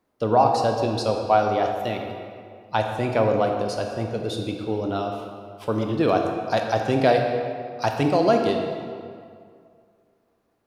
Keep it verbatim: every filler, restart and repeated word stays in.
The Rock said to himself quietly, I think, I think I would like this. I think that this would be cool enough for me to do. I, I, I think I, I think I'll like it.